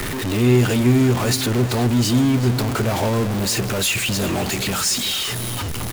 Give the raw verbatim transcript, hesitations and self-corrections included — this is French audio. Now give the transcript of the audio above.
Les rayures restent longtemps visibles tant que la robe ne s'est pas suffisamment éclaircie.